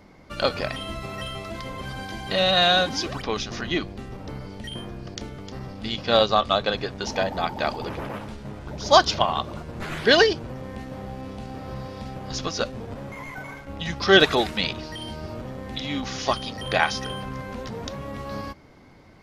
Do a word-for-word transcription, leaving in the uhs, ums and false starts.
Okay. And super potion for you. Because I'm not gonna get this guy knocked out with a sludge bomb. Really? I suppose that you criticaled me. You fucking bastard.